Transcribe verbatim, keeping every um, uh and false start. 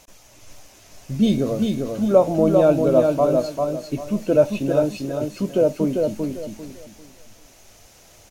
Bigre, Bigre, tout l'art monial de la France, et toute la finance, et toute la politique.